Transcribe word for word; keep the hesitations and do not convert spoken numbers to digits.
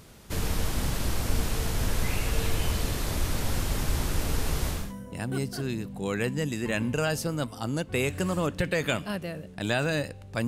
ഞാൻ വിചാരിച്ചു കുഴഞ്ഞൽ ഇത് രണ്ടു പ്രാവശ്യം അന്ന് ടേക്ക് എന്ന് പറഞ്ഞാൽ ഒറ്റ ടേക്കാണ്, അല്ലാതെ